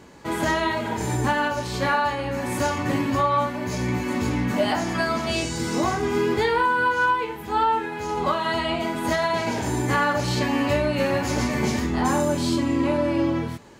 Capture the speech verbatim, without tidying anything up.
I wish I was something more. There's no need to wonder you're far away. Say, I wish I knew you. I wish I knew you.